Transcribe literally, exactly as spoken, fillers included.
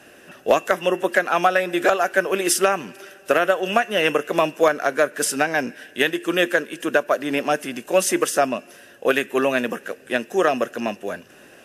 Wakaf merupakan amalan yang digalakkan oleh Islam terhadap umatnya yang berkemampuan agar kesenangan yang dikurniakan itu dapat dinikmati, dikongsi bersama oleh golongan yang, yang kurang berkemampuan.